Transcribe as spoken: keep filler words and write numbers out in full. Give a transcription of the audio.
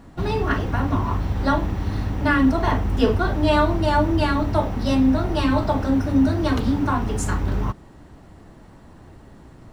ไม่ไหวป้าหมอแล้วนางก็แบบเดี๋ยวก็แง้วแง้วแง้วตกเย็นก็แง้วตกกลางคืนก็แง้วยิ่งตอนติดสัตว์นะหมอ